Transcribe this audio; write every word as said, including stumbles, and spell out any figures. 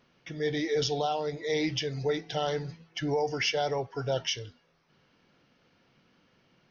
committee is allowing age and wait time to overshadow production.